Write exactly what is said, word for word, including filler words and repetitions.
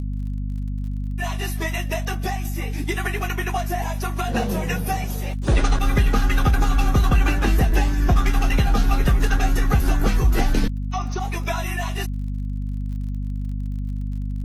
I just spit it, let the pace it. You don't really wanna be the one to have to run up, turn and face it. You wanna really wanna be the one to run up, the one to make that face. I'ma be the one to get a motherfucker jumping to the base and rest so quick, who dead? I'm talking about it, I just